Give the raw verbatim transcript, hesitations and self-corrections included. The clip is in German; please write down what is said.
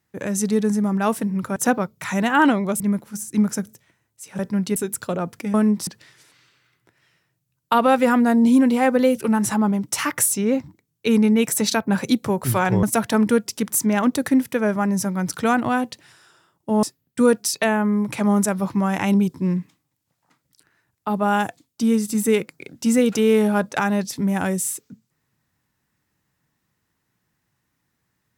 Sie hat uns immer am Laufenden gehabt. Aber keine Ahnung, was. Ich habe immer gesagt, sie halten und jetzt jetzt gerade ab. Und aber wir haben dann hin und her überlegt und dann sind wir mit dem Taxi in die nächste Stadt nach Ipoh gefahren. Und uns gedacht haben, dort gibt es mehr Unterkünfte, weil wir waren in so einem ganz kleinen Ort. Und dort ähm, können wir uns einfach mal einmieten. Aber die, diese, diese Idee hat auch nicht mehr als